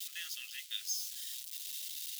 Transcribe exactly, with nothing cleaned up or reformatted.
Las botellas son ricas.